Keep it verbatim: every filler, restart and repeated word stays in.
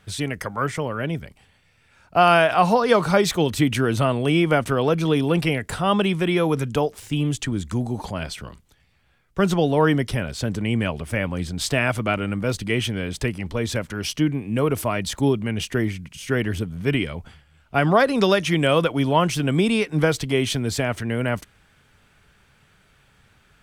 seen a commercial or anything. Uh, a Holyoke high school teacher is on leave after allegedly linking a comedy video with adult themes to his Google Classroom. Principal Lori McKenna sent an email to families and staff about an investigation that is taking place after a student notified school administrators of the video. I'm writing to let you know that we launched an immediate investigation this afternoon after